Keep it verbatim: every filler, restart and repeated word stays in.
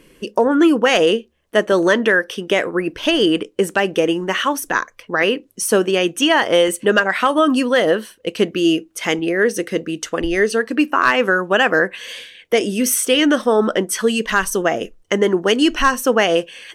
The only way that the lender can get repaid is by getting the house back, right? So the idea is no matter how long you live, it could be ten years, it could be twenty years, or it could be five or whatever, that you stay in the home until you pass away. And then when you pass away,